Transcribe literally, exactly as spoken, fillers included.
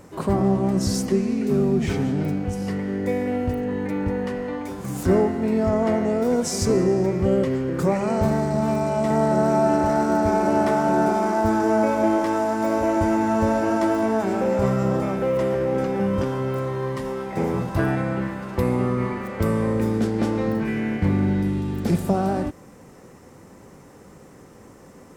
Across the oceans, float me on a silver cloud. If I